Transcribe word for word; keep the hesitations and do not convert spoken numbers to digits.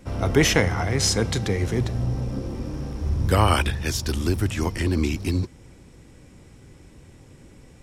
Abishai said to David, God has delivered your enemy in